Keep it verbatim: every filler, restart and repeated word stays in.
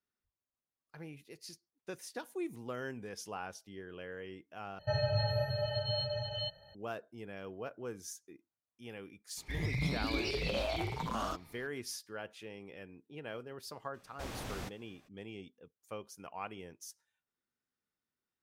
I mean, it's just the stuff we've learned this last year, Larry. Uh, what, you know, what was, you know, extremely challenging, um, very stretching. And, you know, there were some hard times for many, many folks in the audience.